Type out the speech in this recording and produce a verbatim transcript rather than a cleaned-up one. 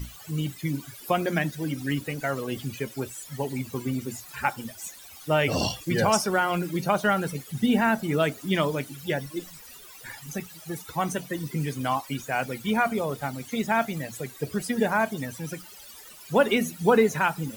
need to fundamentally rethink our relationship with what we believe is happiness. Like oh, we yes. toss around, we toss around this like be happy, like you know, like yeah, it, it's like this concept that you can just not be sad, like be happy all the time, like chase happiness, like the pursuit of happiness. And it's like, what is what is happiness?